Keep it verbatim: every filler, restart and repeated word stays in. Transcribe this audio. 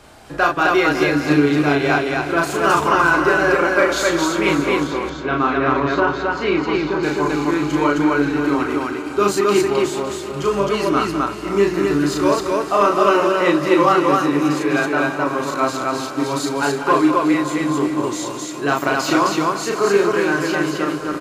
Esta paciencia en solitaria, tras una jornada llena de perfeccionamientos, la Magna Rosa sigue en posición de portugués Joel Leone. Dos equipos, Jumbo-Visma y Milton Scott, abandonaron el Giro antes del inicio de la etapa por los casos positivos al COVID en sus grupos. La fracción se corrió entre la ancianita